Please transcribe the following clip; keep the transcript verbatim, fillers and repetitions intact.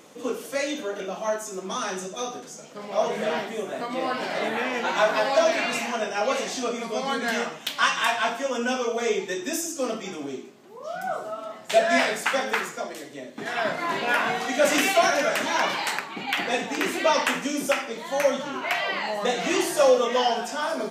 put favor in the hearts and the minds of others. Come on, oh, you don't feel that. Come yeah. on now. Amen. I, I felt it this morning. I wasn't sure he was going to do it again. I, I, I feel another wave that this is going to be the week that the unexpected is coming again. Yeah. Because he started a habit that he's about to do something for you that you sowed a long time ago.